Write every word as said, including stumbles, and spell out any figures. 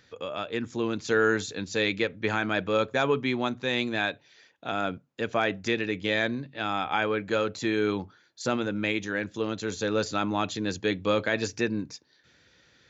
uh, influencers and say, get behind my book. That would be one thing that uh, if I did it again, uh, I would go to some of the major influencers, say, listen, I'm launching this big book. I just didn't,